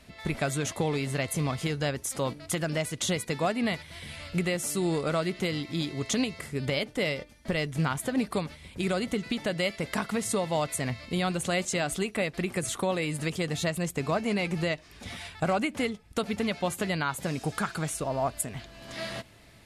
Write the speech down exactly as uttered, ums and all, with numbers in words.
Prikazuje školu iz recimo hiljadu devetsto sedamdeset šeste. godine gde su roditelj i učenik, dete, pred nastavnikom i roditelj pita dete kakve su ovo ocene. I onda sledeća slika je prikaz škole iz dve hiljade šesnaeste. godine gde roditelj to pitanje postavlja nastavniku kakve su ovo ocene.